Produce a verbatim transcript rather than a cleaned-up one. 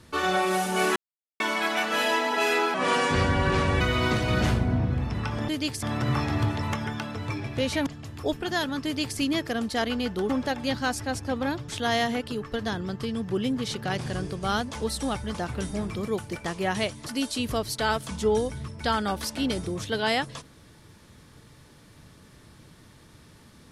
पेशम उप प्रधानमंत्री ਦੀ ਇੱਕ ਸੀਨੀਅਰ ਕਰਮਚਾਰੀ ਨੇ ਦੋ ਹੁਣ ਤੱਕ ਦੀਆਂ ਖਾਸ-ਖਾਸ ਖਬਰਾਂ ਉਛਲਾਇਆ ਹੈ ਕਿ ਉਪ ਪ੍ਰਧਾਨਮੰਤਰੀ ਨੂੰ ਬੁਲਿੰਗ ਦੀ ਸ਼ਿਕਾਇਤ ਕਰਨ ਤੋਂ ਬਾਅਦ ਉਸ ਨੂੰ ਆਪਣੇ ਦਾਖਲ ਹੋਣ ਤੋਂ ਰੋਕ ਦਿੱਤਾ ਗਿਆ ਹੈ। ਉਸ ਦੀ ਚੀਫ ਆਫ ਸਟਾਫ ਜੋ ਟਾਨੋਫਸਕੀ ਨੇ ਦੋਸ਼ ਲਗਾਇਆ